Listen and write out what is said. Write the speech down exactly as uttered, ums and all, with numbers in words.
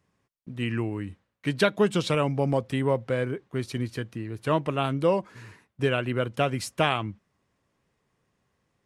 di lui, che già questo sarà un buon motivo per queste iniziative. Stiamo parlando della libertà di stampa.